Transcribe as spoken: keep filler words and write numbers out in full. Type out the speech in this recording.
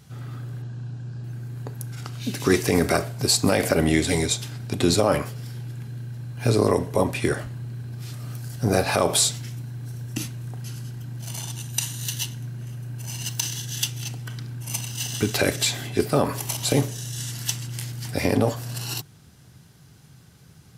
The great thing about this knife that I'm using is the design. It has a little bump here, and that helps protect your thumb. See? The handle.